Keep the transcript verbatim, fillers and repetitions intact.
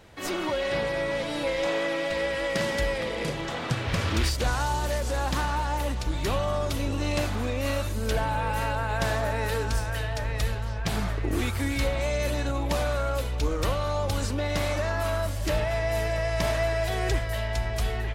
We started to hide, we only live with lies. We created a world where all was made